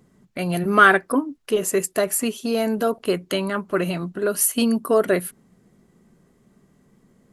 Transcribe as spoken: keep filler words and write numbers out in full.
en el marco que se está exigiendo que tengan, por ejemplo, cinco